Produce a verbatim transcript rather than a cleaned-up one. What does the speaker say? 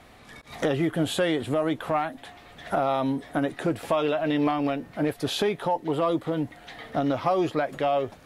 As you can see, it's very cracked um, and it could fail at any moment, and if the seacock was open and the hose let go,